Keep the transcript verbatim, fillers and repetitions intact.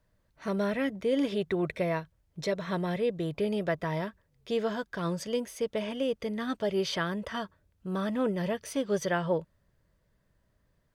हमारा दिल ही टूट गया जब हमारे बेटे ने बताया कि वह काउंसलिंग से पहले इतना परेशान था मानो नरक से गुजरा हो।